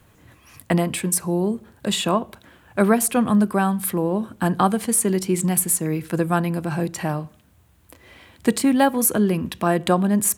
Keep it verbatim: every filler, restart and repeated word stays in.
An entrance hall, a shop, a restaurant on the ground floor, and other facilities necessary for the running of a hotel. The two levels are linked by a dominant